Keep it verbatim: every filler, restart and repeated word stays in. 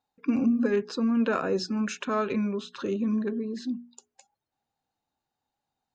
Umwälzungen der Eisen- und Stahlindustrie hingewiesen.